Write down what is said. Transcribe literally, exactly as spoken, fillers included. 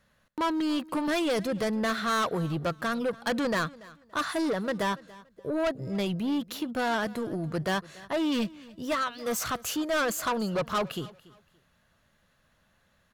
ꯃꯃꯤ ꯀꯨꯝꯍꯩ ꯑꯗꯨꯗ ꯅꯍꯥ ꯑꯣꯏꯔꯤꯕ ꯀꯥꯡꯂꯨꯞ ꯑꯗꯨꯅ ꯑꯍꯜ ꯑꯃꯗ ꯑꯣꯠ ꯅꯩꯕꯤꯈꯤꯕ ꯑꯗꯨ ꯎꯕꯗ ꯑꯩ ꯌꯥꯝꯅ ꯁꯥꯊꯤꯅ ꯁꯥꯎꯅꯤꯡꯕ ꯐꯥꯎꯈꯤ꯫